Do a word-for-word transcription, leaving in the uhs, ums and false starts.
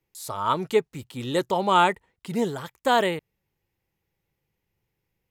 सामके पिकिल्ले तोमाट कितें लागता रे.